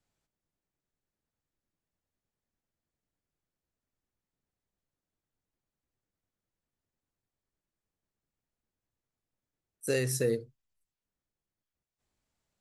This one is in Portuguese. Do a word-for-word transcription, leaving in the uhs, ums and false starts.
Sei, sei.